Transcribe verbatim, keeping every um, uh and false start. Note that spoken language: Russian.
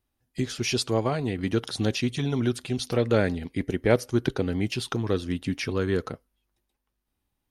Их существование ведет к значительным людским страданиям и препятствует экономическому развитию человека.